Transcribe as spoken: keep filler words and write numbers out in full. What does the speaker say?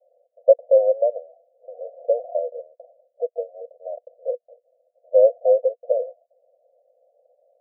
But there were many who were so hardened that they would not look. Therefore they perished.